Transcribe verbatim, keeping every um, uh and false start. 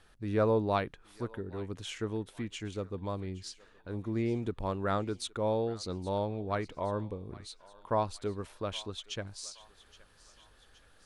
The yellow light flickered over the shriveled features of the mummies and gleamed upon rounded skulls and long white arm bones crossed over fleshless chests.